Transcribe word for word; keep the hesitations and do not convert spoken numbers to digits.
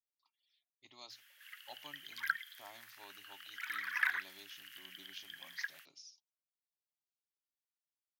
It was opened in time for the hockey team's elevation to Division One status.